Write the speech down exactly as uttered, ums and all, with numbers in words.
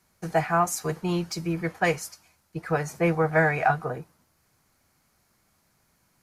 that the house would need to be replaced because they were very ugly.